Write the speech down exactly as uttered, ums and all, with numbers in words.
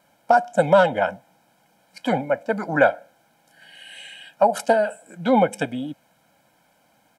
بعد مانغان فتون مكتبي أولى أو أخت دو مكتبي